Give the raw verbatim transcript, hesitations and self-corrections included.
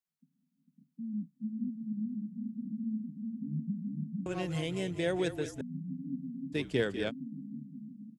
And hang in, bear with us. Take care of you.